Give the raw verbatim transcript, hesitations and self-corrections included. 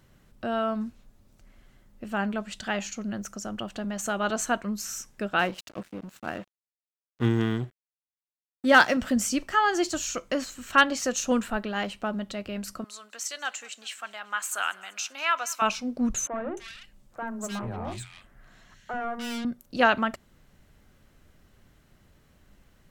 Ähm, wir waren, glaube ich, drei Stunden insgesamt auf der Messe, aber das hat uns gereicht, auf jeden Fall. Mhm. Ja, im Prinzip kann man sich das, fand ich es jetzt schon vergleichbar mit der Gamescom. So ein bisschen, natürlich nicht von der Masse an Menschen her, aber es war schon gut voll, sagen wir mal ja. so. Ähm, ja, man